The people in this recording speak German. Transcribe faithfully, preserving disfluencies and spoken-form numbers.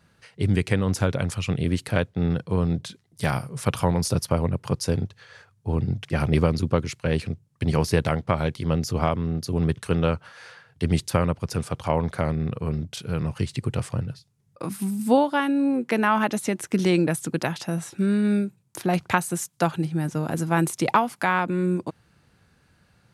eben wir kennen uns halt einfach schon Ewigkeiten und ja, vertrauen uns da zweihundert Prozent. Und ja, nee, war ein super Gespräch und bin ich auch sehr dankbar, halt jemanden zu haben, so einen Mitgründer, dem ich zweihundert Prozent vertrauen kann und äh, noch richtig guter Freund ist. Woran genau hat es jetzt gelegen, dass du gedacht hast, hm, vielleicht passt es doch nicht mehr so? Also waren es die Aufgaben?